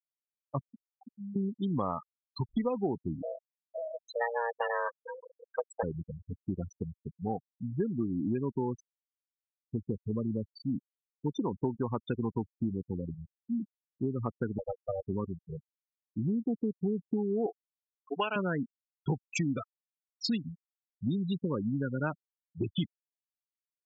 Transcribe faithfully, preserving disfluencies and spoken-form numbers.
あ、今、トキワ号という、えー、品川から、勝海みたいな特急がしてますけども、全部上野と特急は止まりますし、もちろん東京発着の特急も止まりますし、上野発着のから止まるんで、上野と東京を止まらない特急が、ついに、民事とは言いながらできる。